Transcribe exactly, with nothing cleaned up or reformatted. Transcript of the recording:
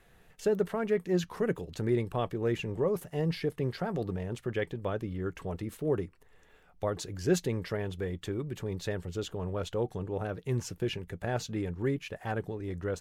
said the project is critical to meeting population growth and shifting travel demands projected by the year twenty forty. BART's existing Transbay tube between San Francisco and West Oakland will have insufficient capacity and reach to adequately address